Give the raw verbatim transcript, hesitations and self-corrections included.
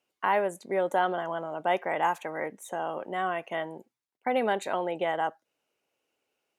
I was real dumb and I went on a bike ride afterwards, so now I can pretty much only get up